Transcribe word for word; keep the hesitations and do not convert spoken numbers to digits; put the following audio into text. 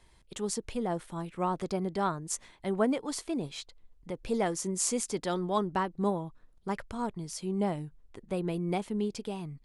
It was a pillow fight rather than a dance, and when it was finished, the pillows insisted on one bout more, like partners who know that they may never meet again.